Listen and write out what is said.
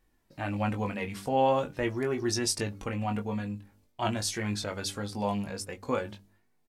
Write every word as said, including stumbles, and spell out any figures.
and Wonder Woman eighty-four, they really resisted putting Wonder Woman on a streaming service for as long as they could.